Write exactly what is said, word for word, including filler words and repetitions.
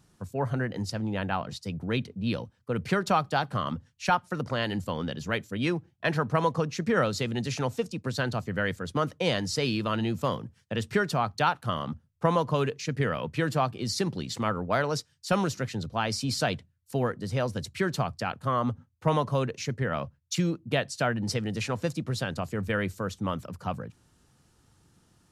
for four hundred seventy-nine dollars. It's a great deal. Go to pure talk dot com, shop for the plan and phone that is right for you. Enter promo code Shapiro, save an additional fifty percent off your very first month, and save on a new phone. That is pure talk dot com, promo code Shapiro. Pure Talk is simply smarter wireless. Some restrictions apply. See site for details. That's pure talk dot com, promo code Shapiro, to get started and save an additional fifty percent off your very first month of coverage.